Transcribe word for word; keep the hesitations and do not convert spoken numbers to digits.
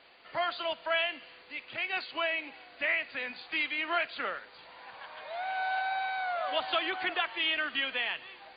personal friend, the king of swing, dancing Stevie Richards. Well, so you conduct the interview then.